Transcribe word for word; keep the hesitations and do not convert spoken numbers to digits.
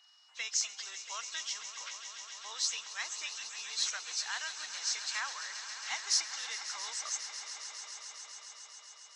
Pics include Porto Junco, boasting breathtaking views from its Aragonesa Tower and the secluded Cove of